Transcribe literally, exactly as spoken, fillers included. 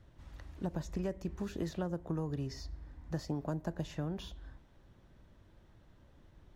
La pastilla tipus és la de color gris, de cinquanta caixons,